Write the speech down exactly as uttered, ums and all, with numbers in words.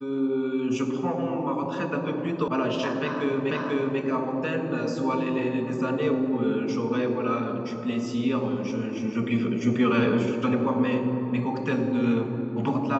Euh, je prends ma retraite un peu plus tôt. Voilà, j'aimerais que mes, que mes quarantaines soient les, les- les années où euh, j'aurai voilà, du plaisir, euh, je, je, je, bu- je buirai- je vais aller boire mes, mes cocktails de, au bord de la